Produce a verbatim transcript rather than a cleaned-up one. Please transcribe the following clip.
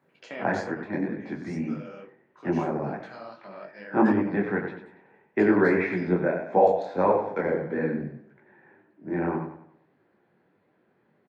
I pretended to be in my life. How many different iterations of that false self there have been, you know.